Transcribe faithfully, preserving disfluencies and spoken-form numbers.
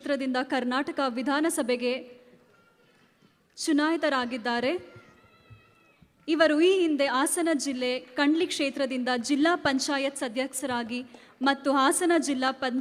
ಕ್ಷೇತ್ರದಿಂದ ಕರ್ನಾಟಕ ವಿಧಾನಸಭೆಗೆ ಚುನಾಯಿತರಾಗಿದ್ದಾರೆ. ಇವರು ಈ ಹಿಂದೆ ಹಾಸನ ಜಿಲ್ಲೆ ಕಂಡ್ಲಿ ಕ್ಷೇತ್ರದಿಂದ ಜಿಲ್ಲಾ ಪಂಚಾಯತ್ ಸದಸ್ಯರಾಗಿ ಮತ್ತು ಹಾಸನ ಜಿಲ್ಲಾ ಪಂಚಾಯತ್